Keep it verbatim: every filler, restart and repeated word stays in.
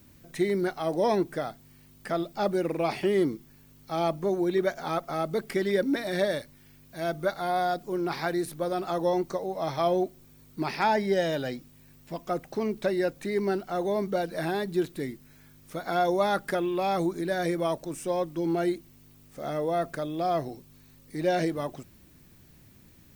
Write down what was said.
tiimi agoonka kal abi raxiim aabba weliba aabba keliya ma ahee aabba aad u naxariis badan agoonka u ahaw maxaa yeelay faqad kunta yatiiman agoon baad ahaan jirtay fa aawaaka allaahu ilaahay baa ku soo dumay fa aawaaka allaahu ilaahay baa ku